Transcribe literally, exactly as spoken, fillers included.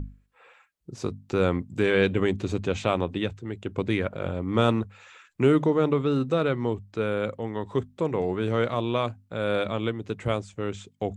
Så att, det, det var inte så att jag tjänade jättemycket på det. Men nu går vi ändå vidare mot omgång sjutton då. Och vi har ju alla Unlimited Transfers och